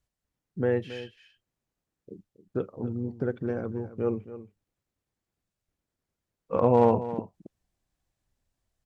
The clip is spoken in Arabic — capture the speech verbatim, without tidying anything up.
ماشي. قلت لك لاعب أهو. يلا. اه.